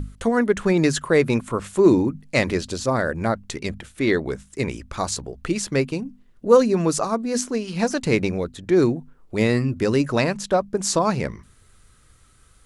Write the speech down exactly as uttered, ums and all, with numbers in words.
Torn between his craving for food and his desire not to interfere with any possible peacemaking, William was obviously hesitating what to do when Billy glanced up and saw him.